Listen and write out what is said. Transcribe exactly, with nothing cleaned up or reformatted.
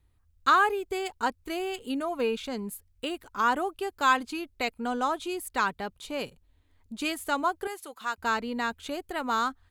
આ રીતે અત્રેય ઇનોવેશન્સ એક આરોગ્ય કાળજી ટેક્નોલોજી સ્ટાર્ટઅપ છે જે સમગ્ર સુખાકારીના ક્ષેત્રમાં